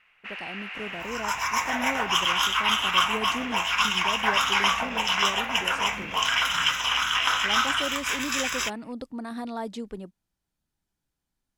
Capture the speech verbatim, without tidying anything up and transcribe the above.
P P K M Mikro Darurat akan mulai diberlakukan pada dua Juli hingga dua puluh Juli dua ribu dua puluh satu. Langkah serius ini dilakukan untuk menahan laju penyebaran